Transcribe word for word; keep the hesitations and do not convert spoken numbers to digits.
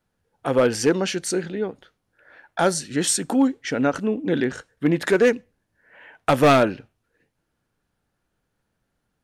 אבל זה מה שצריך להיות. אז יש סיכוי שאנחנו נלך ונתקדם. אבל